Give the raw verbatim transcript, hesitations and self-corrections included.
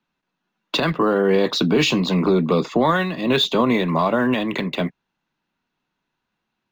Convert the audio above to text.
Temporary exhibitions include both foreign and Estonian modern and contemporary